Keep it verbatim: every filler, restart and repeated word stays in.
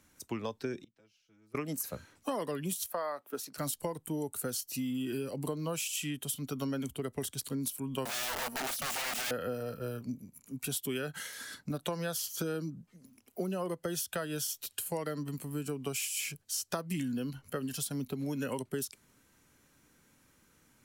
wspólnoty i też z rolnictwem. No, rolnictwa, kwestii transportu, kwestii obronności, to są te domeny, które Polskie Stronnictwo Ludowe e, e, piestuje. Natomiast e, Unia Europejska jest tworem, bym powiedział, dość stabilnym. Pewnie czasami te młyny europejskie